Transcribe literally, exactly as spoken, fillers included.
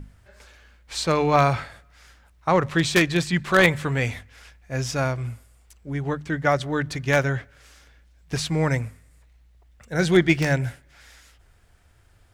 So uh, I would appreciate just you praying for me as um, we work through God's Word together this morning. And as we begin,